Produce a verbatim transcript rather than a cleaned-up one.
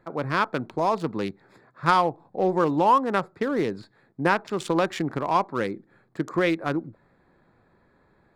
that would happen plausibly, how over long enough periods natural selection could operate to create a